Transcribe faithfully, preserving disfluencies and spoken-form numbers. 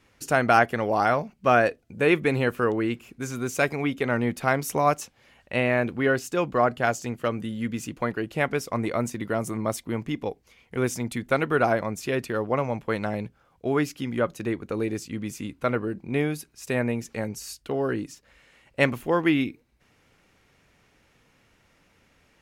First time back in a while, but they've been here for a week. This is the second week in our new time slot, and we are still broadcasting from the U B C Point Grey campus on the unceded grounds of the Musqueam people. You're listening to Thunderbird Eye on C I T R one oh one point nine. Always keep you up to date with the latest U B C Thunderbird news, standings, and stories. And before we